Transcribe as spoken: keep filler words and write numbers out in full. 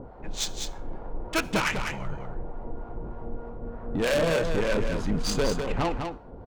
It's to die for. Yes, yes, as you said, Count